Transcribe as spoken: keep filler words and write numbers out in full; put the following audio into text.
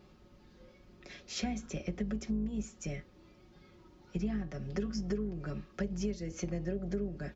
Счастье — это быть вместе, рядом, друг с другом, поддерживать всегда друг друга.